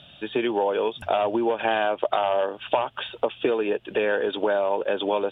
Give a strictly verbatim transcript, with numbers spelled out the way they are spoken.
the City Royals. Uh, we will have our Fox affiliate there as well, as well as